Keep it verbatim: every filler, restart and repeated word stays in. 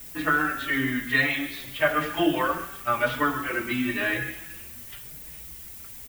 Turn to James chapter four. Um, that's where we're going to be today.